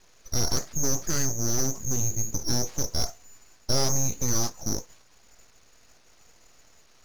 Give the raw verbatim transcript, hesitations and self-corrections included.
uh, military roles, meaning also uh, Army, Air Corps.